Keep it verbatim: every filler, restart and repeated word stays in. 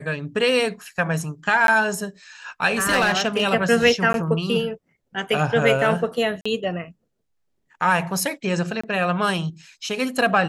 o emprego, ficar mais em casa. Aí, sei Ah, lá, ela chamei tem que ela pra assistir um aproveitar um filminho. pouquinho, ela tem que aproveitar um Aham. pouquinho a vida, né? Ai, com certeza. Eu falei pra ela, mãe, chega de trabalhar.